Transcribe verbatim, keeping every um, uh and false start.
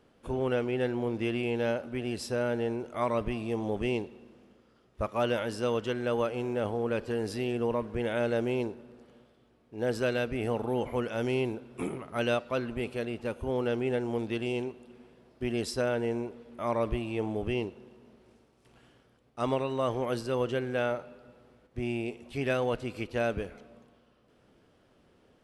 كون من المنذرين بلسان عربي مبين. فقال عز وجل: وإنه لتنزيل رب العالمين نزل به الروح الأمين على قلبك لتكون من المنذرين بلسان عربي مبين. أمر الله عز وجل بتلاوة كتابه،